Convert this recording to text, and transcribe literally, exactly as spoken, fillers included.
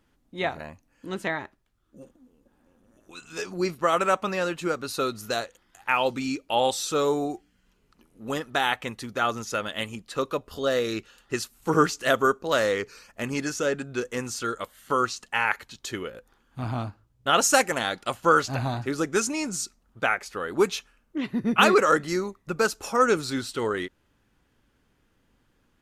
Yeah. Okay. Let's hear it. We've brought it up on the other two episodes that Albie also went back in two thousand seven and he took a play, his first ever play, and he decided to insert a first act to it. Uh-huh. Not a second act, a first uh-huh. act. He was like, this needs backstory, which I would argue the best part of Zoo's story.